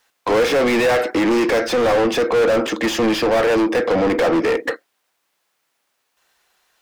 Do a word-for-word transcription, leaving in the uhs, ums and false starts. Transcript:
Kohesio bideak irudikatzen laguntzeko erantzukizun izugarria dute komunikabideek.